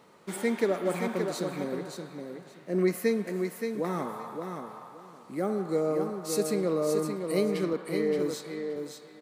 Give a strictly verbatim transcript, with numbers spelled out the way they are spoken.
We think about what happened to Saint Mary, and we think, and we think, wow, wow, young girl, young girl sitting alone, sitting alone, angel appears.